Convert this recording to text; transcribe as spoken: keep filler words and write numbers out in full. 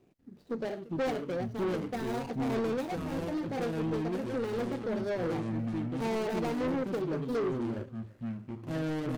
súper fuerte, o sea, estaba, o sea, en enero estaba como cuarenta y cinco aproximadamente por dólar, ahora vamos en ciento quince. Ahora